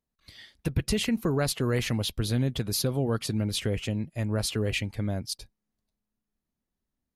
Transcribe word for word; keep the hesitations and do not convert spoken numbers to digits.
The petition for restoration was presented to the Civil Works Administration and restoration commenced.